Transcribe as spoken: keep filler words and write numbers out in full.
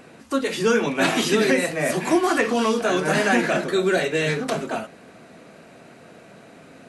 当時はひどいもんね。ひどいですね。そこまでこの歌を歌えないかとかぐらいでとか